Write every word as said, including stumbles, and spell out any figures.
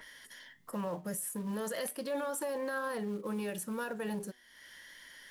Como pues no sé, es que yo no sé nada del universo Marvel, entonces